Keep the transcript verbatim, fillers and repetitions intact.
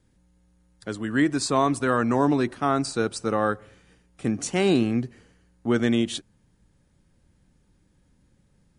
As we read the Psalms, there are normally concepts that are contained within each